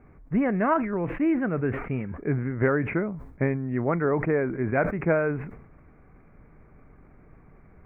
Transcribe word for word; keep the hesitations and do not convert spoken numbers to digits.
the inaugural season of this team. It's very true. And you wonder, okay, is that because